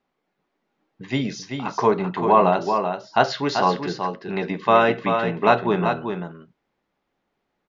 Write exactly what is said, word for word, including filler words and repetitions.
This, this according, according to Wallace, Wallace has resulted, has resulted in a divide between black women. Black women.